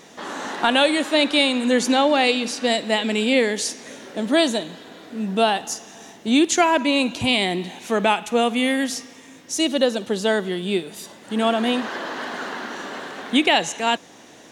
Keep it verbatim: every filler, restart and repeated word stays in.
I know you're thinking there's no way you spent that many years in prison, but you try being canned for about twelve years, see if it doesn't preserve your youth. You know what I mean? You guys got